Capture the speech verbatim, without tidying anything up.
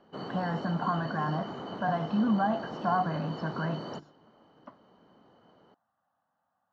pears and pomegranates, but I do like strawberries or grapes.